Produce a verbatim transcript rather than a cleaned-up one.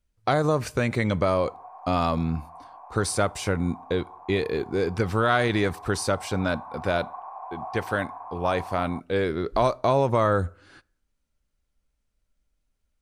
I love thinking about um, perception, it, it, it, the variety of perception that that different life on uh, all, all of our